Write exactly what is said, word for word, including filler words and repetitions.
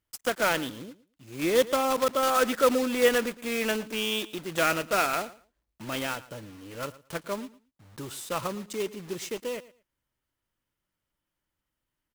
पुस्तकानि एतावता अधिकमूल्येन विक्रीणन्ति इति जानता मया तन्निरर्थकं दुस्सहं चेति दृश्यते।